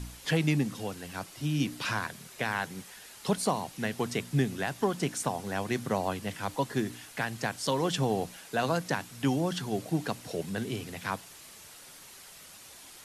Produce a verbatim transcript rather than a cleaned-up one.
เทรนนีหนึ่งคนนะครับที่ผ่านการทดสอบในโปรเจกต์หนึ่งและโปรเจกต์สองแล้วเรียบร้อยนะครับก็คือการจัดโซโล่โชว์แล้วก็จัดดูโอโชว์คู่กับผมนั่นเองนะครับ